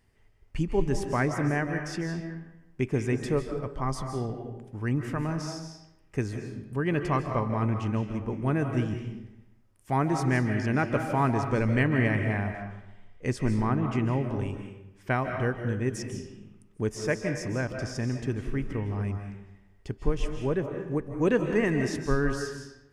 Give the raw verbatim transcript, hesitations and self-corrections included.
People despise the Mavericks here because they took a possible ring from us, because we're going to talk about Manu Ginobili, but one of the fondest memories, or not the fondest, but a memory I have, is when Manu Ginobili fouled Dirk Nowitzki with seconds left to send him to the free throw line to push what, if, what would have been the Spurs'